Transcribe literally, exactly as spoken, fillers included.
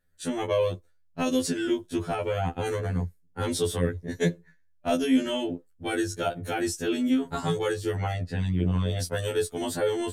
Some about how does it look to have a, I don't know. I'm so sorry. How do you know what is God, God is telling you uh-huh. and what is your mind telling you? ¿No? En español es como sabemos